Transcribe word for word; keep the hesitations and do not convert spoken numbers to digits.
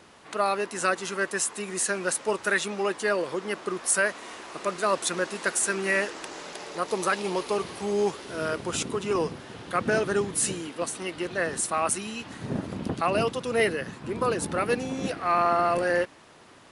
Právě ty zátěžové testy, když jsem ve sport režimu letěl hodně prudce a pak dělal přemety, tak se mě na tom zadním motorku poškodil kabel vedoucí vlastně k jedné z fází, ale o to tu nejde. Gimbal je spravený, ale